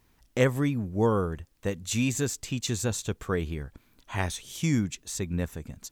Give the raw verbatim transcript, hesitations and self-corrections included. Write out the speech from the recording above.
Every word that Jesus teaches us to pray here has huge significance.